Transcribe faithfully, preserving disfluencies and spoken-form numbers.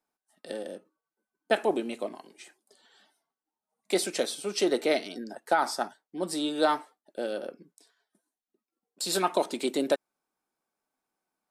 eh, per problemi economici. Che è successo? Succede che in casa Mozilla eh, si sono accorti che i tentativi